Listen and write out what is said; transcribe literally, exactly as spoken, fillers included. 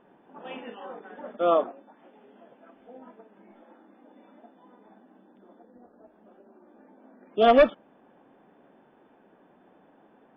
Um. Yeah, let's